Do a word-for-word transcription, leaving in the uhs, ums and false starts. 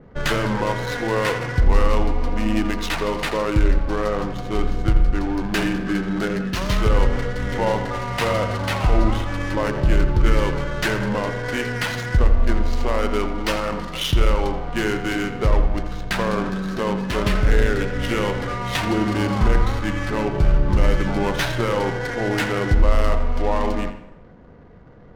Them I swear, well, being expelled diagrams as if they were made in Excel. Fuck that, host like Adele. Get my dick stuck inside a lamp shell. Get it out with sperm cells and hair gel. Swim in Mexico, Mademoiselle, point a laugh while he